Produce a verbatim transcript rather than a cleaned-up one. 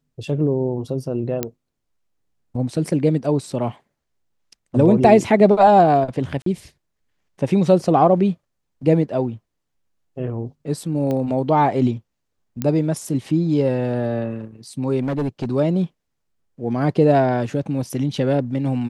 شكله مسلسل جامد. هو مسلسل جامد قوي الصراحه. طب لو انت عايز بقول حاجه بقى في الخفيف، ففي مسلسل عربي جامد قوي ايه هو؟ اسمه موضوع عائلي. ده بيمثل فيه آه، اسمه ايه، ماجد الكدواني، ومعاه كده شويه ممثلين شباب منهم